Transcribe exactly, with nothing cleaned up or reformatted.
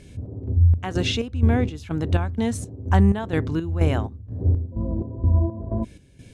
As a shape emerges from the darkness, another blue whale.